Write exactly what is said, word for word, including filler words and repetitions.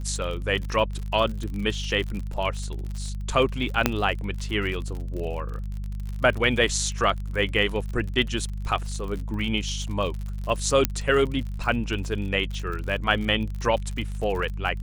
so they dropped odd, misshapen parcels, totally unlike materials of war. But when they struck, they gave off prodigious puffs of a greenish smoke, of so terribly pungent a nature that my men dropped before it like